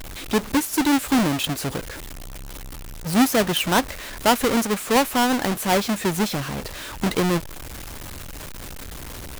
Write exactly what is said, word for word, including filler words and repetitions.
geht bis zu den Frühmenschen zurück. Süßer Geschmack war für unsere Vorfahren ein Zeichen für Sicherheit und Energie.